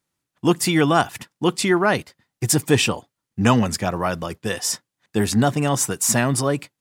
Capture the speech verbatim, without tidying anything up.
Look to your left. Look to your right. It's official. No one's got a ride like this. There's nothing else that sounds like,